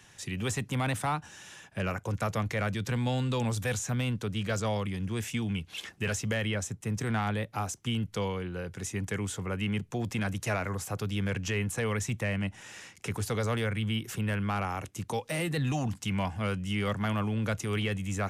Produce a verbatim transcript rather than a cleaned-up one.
Sì, di due settimane fa, eh, l'ha raccontato anche Radio Tremondo, uno sversamento di gasolio in due fiumi della Siberia settentrionale ha spinto il presidente russo Vladimir Putin a dichiarare lo stato di emergenza e ora si teme che questo gasolio arrivi fin nel Mar Artico. Ed è l'ultimo eh, di ormai una lunga teoria di disastri